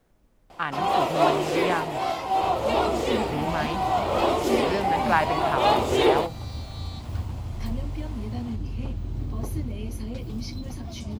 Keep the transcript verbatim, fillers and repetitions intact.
อ่านหนังสือพิมพ์หรือยังรู้ไหมเรื่องนั้นกลายเป็นข่าวแล้ว감염병 예방을 위해 버스 내에서의 음식물 섭취는